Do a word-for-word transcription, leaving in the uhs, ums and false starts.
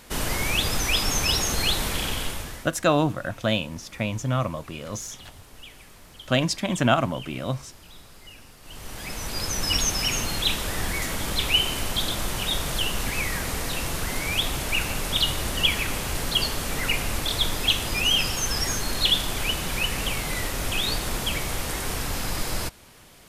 Let's go over planes, trains, and automobiles. Planes, trains, and automobiles?